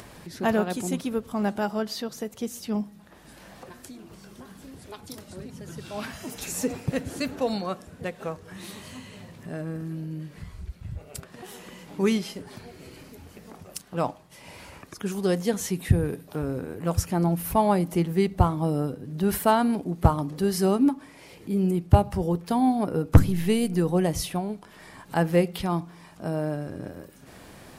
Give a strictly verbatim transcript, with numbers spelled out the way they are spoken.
Alors, qui c'est qui veut prendre la parole sur cette question ? Martine. Martine. Martine. Oui, ça c'est pour, c'est, c'est pour moi. D'accord. Euh... Oui. Alors, ce que je voudrais dire, c'est que euh, lorsqu'un enfant est élevé par euh, deux femmes ou par deux hommes, il n'est pas pour autant euh, privé de relations avec un, euh,